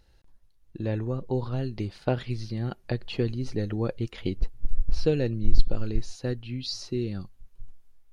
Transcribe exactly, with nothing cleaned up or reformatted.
La loi orale des pharisiens actualise la loi écrite, seule admise par les sadducéens.